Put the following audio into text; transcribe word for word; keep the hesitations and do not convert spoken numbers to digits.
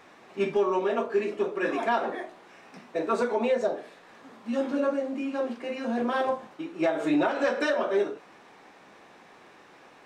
y por lo menos Cristo es predicado. Entonces comienzan, Dios me la bendiga, mis queridos hermanos, y, y al final del tema te dicen,